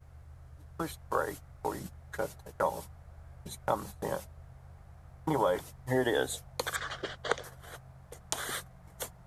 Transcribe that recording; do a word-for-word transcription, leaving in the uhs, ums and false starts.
push the brake before you try to take off. Just common sense. Anyway, here it is.